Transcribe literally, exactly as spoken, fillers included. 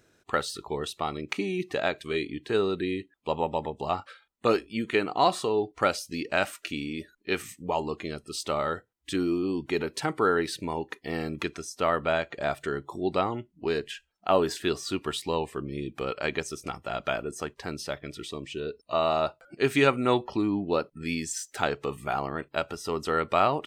Press the corresponding key to activate utility, blah, blah, blah, blah, blah. But you can also press the F key if while looking at the star to get a temporary smoke and get the star back after a cooldown, which I always feel super slow for me, but I guess it's not that bad. It's like ten seconds or some shit. Uh, if you have no clue what these type of Valorant episodes are about,